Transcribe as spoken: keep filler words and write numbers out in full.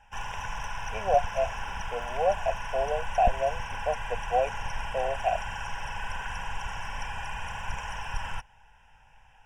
It was as if the world had fallen silent because the boy's soul had